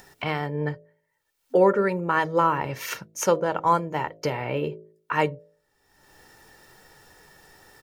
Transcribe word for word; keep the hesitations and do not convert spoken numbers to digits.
and ordering my life so that on that day I